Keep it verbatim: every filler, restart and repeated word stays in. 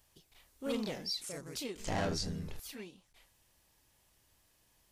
Windows Server two thousand three.